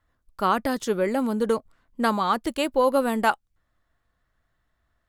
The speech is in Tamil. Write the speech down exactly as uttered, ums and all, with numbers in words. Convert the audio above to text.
காட்டாற்று வெள்ளம் வந்துடும், நம்ம ஆத்துக்கே போக வேண்டாம்.